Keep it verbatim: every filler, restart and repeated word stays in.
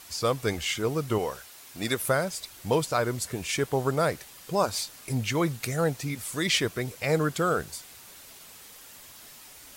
Something she'll adore. Need it fast? Most items can ship overnight. Plus, enjoy guaranteed free shipping and returns.